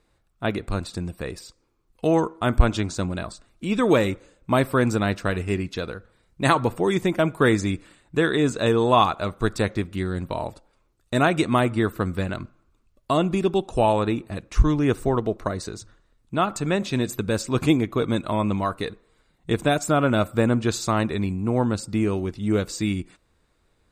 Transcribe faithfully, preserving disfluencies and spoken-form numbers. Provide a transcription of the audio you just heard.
I get punched in the face. Or I'm punching someone else. Either way, my friends and I try to hit each other. Now, before you think I'm crazy, there is a lot of protective gear involved. And I get my gear from Venom. Unbeatable quality at truly affordable prices. Not to mention it's the best looking equipment on the market. If that's not enough, Venom just signed an enormous deal with U F C.